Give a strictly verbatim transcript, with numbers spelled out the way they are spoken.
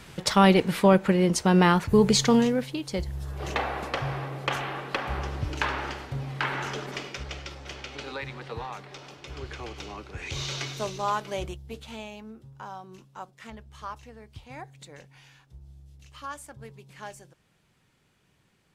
I tied it before I put it into my mouth will be strongly refuted. The lady with the log. We call her the log lady. The log lady became um, a kind of popular character, possibly because of the